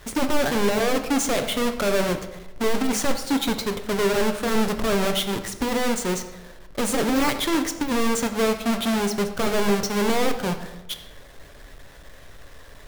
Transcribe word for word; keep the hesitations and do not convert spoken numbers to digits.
A simple and moral conception of government may be substituted for the one formed upon Russian experiences, is that the actual experience of refugees with government in America